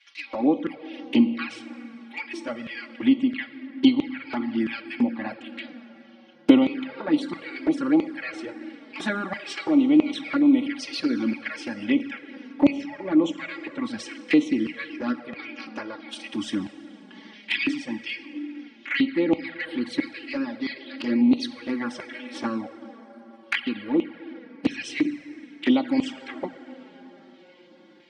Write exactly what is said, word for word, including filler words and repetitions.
a otro en paz, con estabilidad política y gobernabilidad democrática. Pero en toda la historia de nuestra democracia no se ha organizado a nivel nacional un ejercicio de democracia directa conforme a los parámetros de certeza y legalidad que mandata la Constitución. En ese sentido, reitero mi reflexión del día de ayer que mis colegas han realizado ayer y hoy, es decir, que la consulta